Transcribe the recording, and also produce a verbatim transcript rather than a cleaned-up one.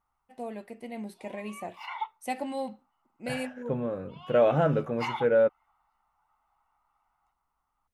todo lo que tenemos que revisar. O sea, como medio, Como trabajando, como si fuera...